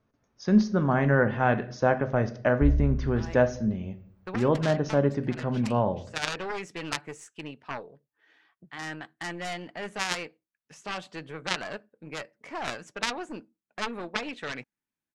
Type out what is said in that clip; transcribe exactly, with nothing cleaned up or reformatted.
Since the miner had sacrificed everything to his destiny, the old man decided to become involved. So I'd always been like a skinny pole. Um, and then as I started to develop and get curves, but I wasn't overweight or anything.